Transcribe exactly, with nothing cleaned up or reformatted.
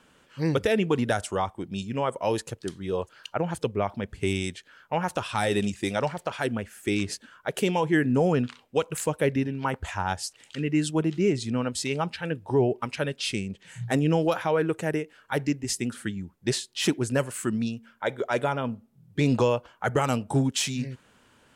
Mm. But to anybody that's rock with me, you know, I've always kept it real. I don't have to block my page. I don't have to hide anything. I don't have to hide my face. I came out here knowing what the fuck I did in my past. And it is what it is. You know what I'm saying? I'm trying to grow. I'm trying to change. And you know what? How I look at it? I did these things for you. This shit was never for me. I, I got on Bingo. I brought on Gucci. Mm.